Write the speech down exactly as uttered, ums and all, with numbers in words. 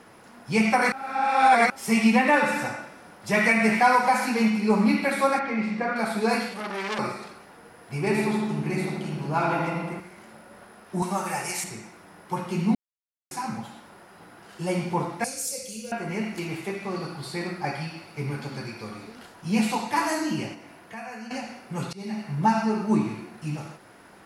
Y esta región seguirá en alza, ya que han dejado casi veintidós mil personas que visitaron la ciudad y sus alrededores. Diversos ingresos que indudablemente uno agradece, porque nunca pensamos la importancia que iba a tener el efecto de los cruceros aquí en nuestro territorio. Y eso cada día, cada día nos llena más de orgullo y nos